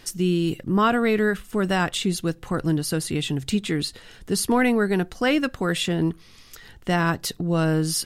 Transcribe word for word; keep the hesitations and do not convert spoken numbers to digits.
the moderator for that. She's with Portland Association of Teachers. This morning, we're going to play the portion that was